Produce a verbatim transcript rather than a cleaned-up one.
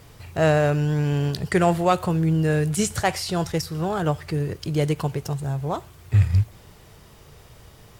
euh, que l'on voit comme une distraction très souvent, alors qu'il y a des compétences à avoir. Mmh.